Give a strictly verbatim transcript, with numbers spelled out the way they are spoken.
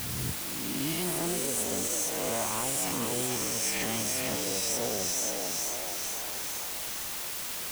From a distance, their eyes made the strength of their souls.